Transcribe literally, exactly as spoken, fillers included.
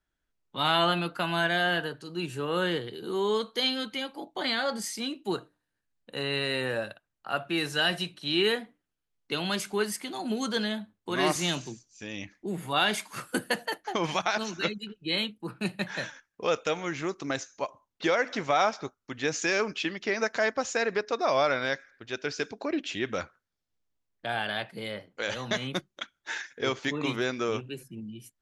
Fala, meu camarada, tudo jóia? Eu tenho, tenho acompanhado, sim, pô. É, apesar de que tem umas coisas que não mudam, né? Por Nossa, exemplo, sim. o Vasco O não Vasco. ganha de ninguém, pô. Ô, tamo junto, mas pô, pior que Vasco, podia ser um time que ainda cai pra Série B toda hora, né? Podia torcer pro Coritiba. Caraca, é, É, realmente, o eu fico vendo, Curitiba é sinistro.